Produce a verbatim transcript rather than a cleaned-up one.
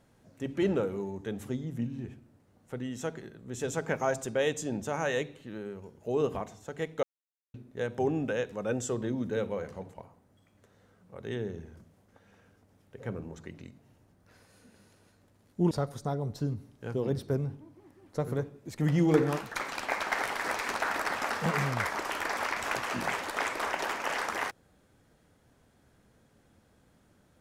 det binder jo den frie vilje. Fordi så, hvis jeg så kan rejse tilbage i tiden, så har jeg ikke øh, råderet. Så kan jeg ikke gøre det. Jeg er bundet af, hvordan så det ud der, hvor jeg kom fra. Og det, det kan man måske ikke lide. Ole, tak for at snakke om tiden. Ja. Det var rigtig spændende. Tak for det. Skal vi give Ole en hånd?